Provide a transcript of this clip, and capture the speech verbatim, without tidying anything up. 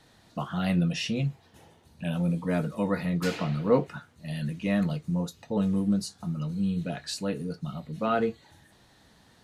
behind the machine. And I'm going to grab an overhand grip on the rope. And again, like most pulling movements, I'm going to lean back slightly with my upper body.